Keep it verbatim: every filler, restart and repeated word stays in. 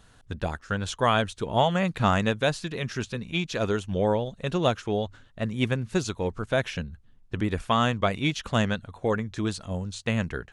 The doctrine ascribes to all mankind a vested interest in each other's moral, intellectual, and even physical perfection, to be defined by each claimant according to his own standard.